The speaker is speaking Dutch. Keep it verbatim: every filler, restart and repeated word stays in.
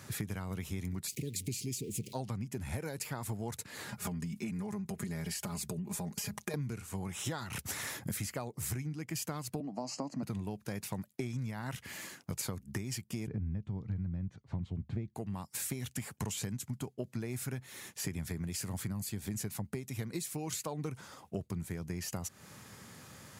De federale regering moet straks beslissen of het al dan niet een heruitgave wordt van die enorm populaire staatsbon van september vorig jaar. Een fiscaal vriendelijke staatsbon was dat, met een looptijd van één jaar. Dat zou deze keer een netto-rendement van zo'n twee komma veertig procent moeten opleveren. C D en V-minister van Financiën Vincent van Petegem is voorstander op een V L D-staatsbon.